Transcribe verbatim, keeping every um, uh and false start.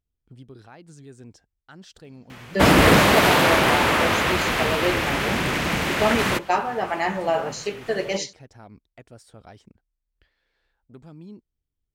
wie bereit wir sind, Anstrengung und... haben, etwas zu erreichen. Dopamin